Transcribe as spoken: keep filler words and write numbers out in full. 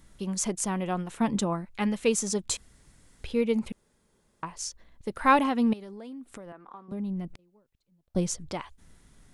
had sounded on the front door, and the faces of two peered in through the glass, the crowd having made a lane for them on learning that they worked in the place of death.